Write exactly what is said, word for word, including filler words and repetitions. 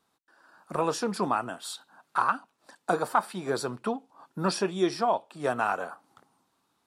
Relacions humanes: ah, agafar figues amb tu no seria jo qui anara.